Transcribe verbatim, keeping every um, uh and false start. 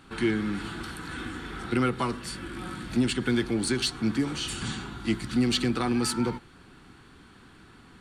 Que a primeira parte tínhamos que aprender com os erros que cometemos e que tínhamos que entrar numa segunda parte.